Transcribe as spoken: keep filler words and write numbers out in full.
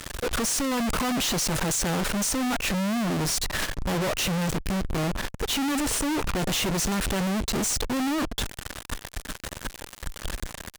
but was so unconscious of herself and so much amused by watching other people that she never thought whether she was left unnoticed or not.